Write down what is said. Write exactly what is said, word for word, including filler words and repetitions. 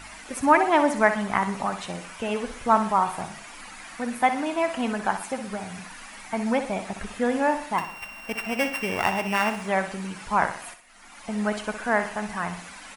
This morning I was working at an orchard, gay with plum blossom, when suddenly there came a gust of wind, and with it a peculiar effect that hitherto I had not observed in these parts, and which recurred from time to time.